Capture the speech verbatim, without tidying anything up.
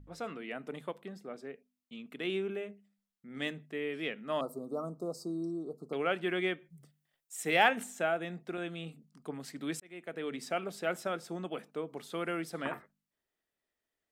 pasando. Y Anthony Hopkins lo hace increíblemente bien. No, definitivamente así espectacular. Yo creo que se alza dentro de mi, como si tuviese que categorizarlo, se alza al segundo puesto por sobre Riz Ahmed.